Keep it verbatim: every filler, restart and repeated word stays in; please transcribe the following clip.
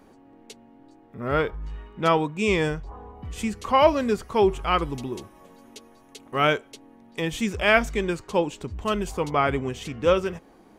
All right. Now, again, she's calling this coach out of the blue, right? And she's asking this coach to punish somebody when she doesn't